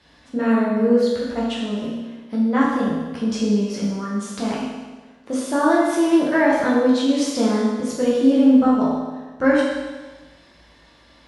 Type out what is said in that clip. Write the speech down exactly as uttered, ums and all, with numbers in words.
Matter moves perpetually, and nothing continues in one stay. The solid seeming earth on which you stand is but a heaving bubble, burst